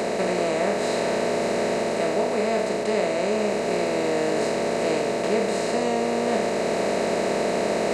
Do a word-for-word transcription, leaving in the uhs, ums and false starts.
Yes. And what we have today is a Gibson